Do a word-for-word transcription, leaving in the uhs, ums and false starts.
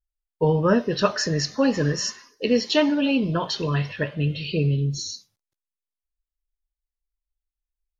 Although the toxin is poisonous, it is generally not life-threatening to humans.